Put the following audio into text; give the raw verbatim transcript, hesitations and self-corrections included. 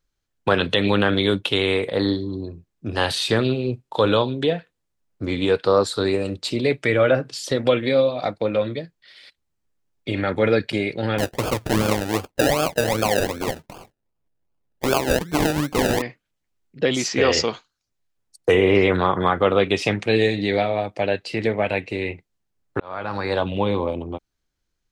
Bueno, tengo un amigo que él nació en Colombia, vivió toda su vida en Chile, pero ahora se volvió a Colombia. Y me acuerdo que una de las cosas que me gustaba era el abordeón. El abordeón de... Sí, Delicioso. sí, me, me acuerdo que siempre llevaba para Chile para que probáramos y era muy bueno.